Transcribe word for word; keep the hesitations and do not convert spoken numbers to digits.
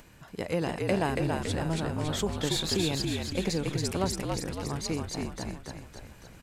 ja elää, elää minussa ja mä saan olla suhteessa siihen, eikä se ole sitä lastenkirjoista, vaan siitä, siitä, että